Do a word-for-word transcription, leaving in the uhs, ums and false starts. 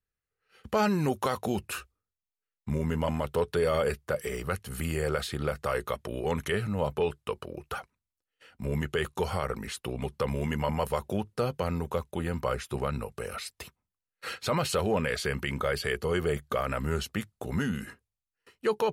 Pannukakut! Muumimamma toteaa, että eivät vielä, sillä taikapuu on kehnoa polttopuuta. Muumipeikko harmistuu, mutta muumimamma vakuuttaa pannukakkujen paistuvan nopeasti. Samassa huoneeseen pinkaisee toiveikkaana myös pikku Myy. Joko